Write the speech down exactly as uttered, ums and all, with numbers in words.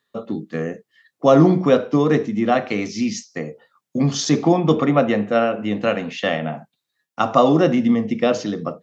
battute, qualunque attore ti dirà che esiste un secondo prima di entrare, di entrare in scena. Ha paura di dimenticarsi le battute.